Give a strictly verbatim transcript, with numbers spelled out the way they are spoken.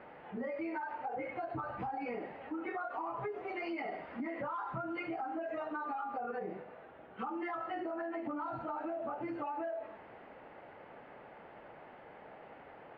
लेकिन अधिकतर पद खाली है, उनके पास ऑफिस भी नहीं है, ये डाक बंगले के अंदर से अपना काम कर रहे हैं। हमने अपने समय में गुलाब सागर, पति सागर